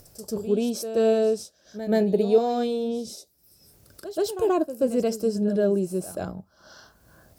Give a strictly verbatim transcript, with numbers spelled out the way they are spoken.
terroristas, mandriões. Vamos parar de fazer esta generalização.